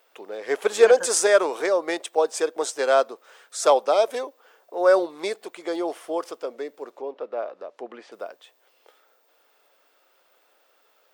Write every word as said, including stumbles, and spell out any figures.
Né? Refrigerante zero realmente pode ser considerado saudável ou é um mito que ganhou força também por conta da, da publicidade?